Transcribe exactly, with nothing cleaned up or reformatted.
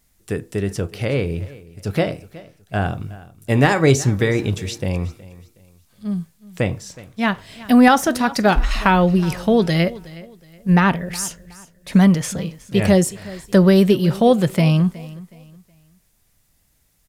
that, that it's okay. It's okay. Um, and that raised some very interesting mm. things. Yeah. And we also talked about how we hold it matters tremendously, because yeah. the way that you hold the thing